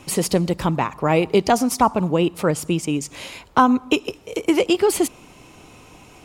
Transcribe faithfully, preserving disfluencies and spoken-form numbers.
system to come back, right? It doesn't stop and wait for a species. Um, it, it, the ecosystem